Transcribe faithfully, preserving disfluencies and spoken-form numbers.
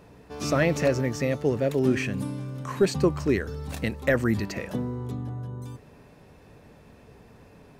Science has an example of evolution crystal clear in every detail.